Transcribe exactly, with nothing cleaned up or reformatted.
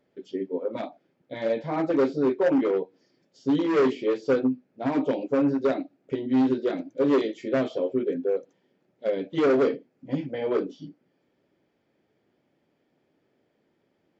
的结果，有没有？呃，它这个是共有十一位学生，然后总分是这样，平均是这样，而且也取到小数点的呃第二位，哎，没有问题。